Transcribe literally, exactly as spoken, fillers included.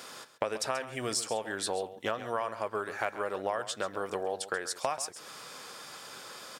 By the time he was twelve years old, young Ron Hubbard had read a large number of the world's greatest classics.